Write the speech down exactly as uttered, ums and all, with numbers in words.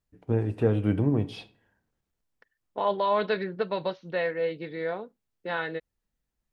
Ve ihtiyacı duydun mu hiç? Vallahi orada bizde babası devreye giriyor. Yani